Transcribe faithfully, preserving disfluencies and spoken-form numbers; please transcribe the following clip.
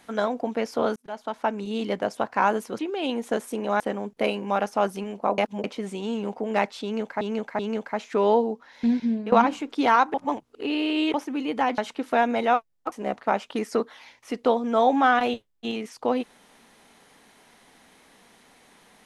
não, com pessoas da sua família, da sua casa, se você é imensa, assim, você não tem, mora sozinho com alguém, com um petzinho, com um gatinho, carinho, carinho, cachorro. Uhum. Eu acho que há e possibilidade, acho que foi a melhor, né? Porque eu acho que isso se tornou mais corriqueiro.